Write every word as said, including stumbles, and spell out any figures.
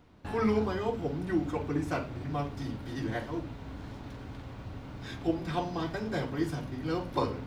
คุณรู้ไหมว่าผมอยู่กับบริษัทนี้มากี่ปีแล้วผมทำมาตั้งแต่บริษัทนี้เริ่มเปิด